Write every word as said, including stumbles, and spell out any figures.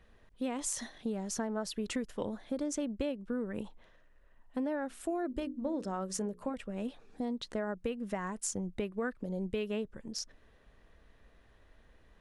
Yes, yes, I must be truthful. It is a big brewery. And there are four big bulldogs in the courtway, and there are big vats and big workmen in big aprons.